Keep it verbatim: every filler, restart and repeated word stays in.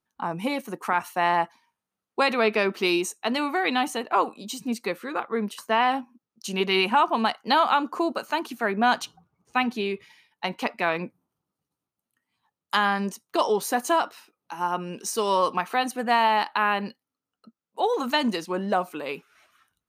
I'm here for the craft fair. Where do I go, please? And they were very nice. Said, oh, you just need to go through that room just there. Do you need any help? I'm like, no, I'm cool, but thank you very much. Thank you. And kept going. And got all set up. Um, saw my friends were there, and all the vendors were lovely.